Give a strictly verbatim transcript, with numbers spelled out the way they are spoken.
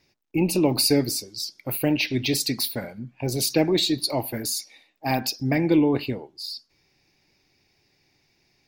Interlog Services, a French logistics firm, has established its office at Mangalore Hills.